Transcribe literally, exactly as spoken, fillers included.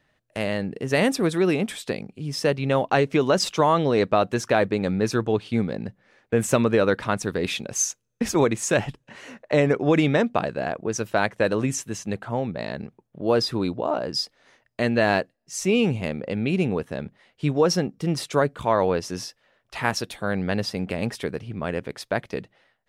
And his answer was really interesting. He said, you know, I feel less strongly about this guy being a miserable human than some of the other conservationists. Is what he said. And what he meant by that was the fact that at least this Nacombe man was who he was, and that seeing him and meeting with him, he wasn't didn't strike Carl as this taciturn, menacing gangster that he might have expected.